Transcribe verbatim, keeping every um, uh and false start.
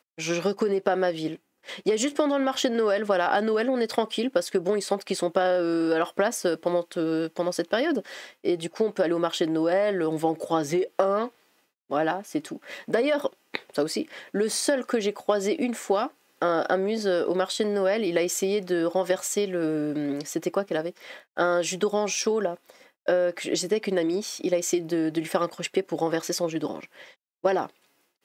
Je reconnais pas ma ville. Il y a juste pendant le marché de Noël, voilà, à Noël on est tranquille parce que bon, ils sentent qu'ils sont pas euh, à leur place pendant, euh, pendant cette période. Et du coup, on peut aller au marché de Noël, on va en croiser un, voilà, c'est tout. D'ailleurs, ça aussi, le seul que j'ai croisé une fois, un, un muse au marché de Noël, il a essayé de renverser le... C'était quoi qu'elle avait? Un jus d'orange chaud, là. Euh, J'étais avec une amie, il a essayé de, de lui faire un croche-pied pour renverser son jus d'orange. Voilà.